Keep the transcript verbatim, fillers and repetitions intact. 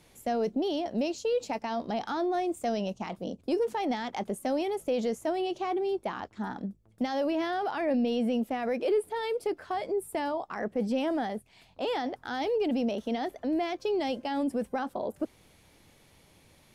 So with me, make sure you check out my online sewing academy. You can find that at the Sew Anastasia Sewing Academy dot com. Now that we have our amazing fabric, it is time to cut and sew our pajamas. And I'm going to be making us matching nightgowns with ruffles.